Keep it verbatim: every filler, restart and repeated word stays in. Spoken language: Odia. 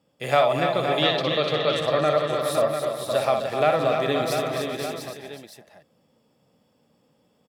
ଏହା ଅନେକ ଗୁଡ଼ିଏ ଛୋଟ ଛୋଟ ଝରଣାର ଉତ୍ସ ଯାହା ଭେଲାର ନଦୀରେ ମିଶିଥାଏ।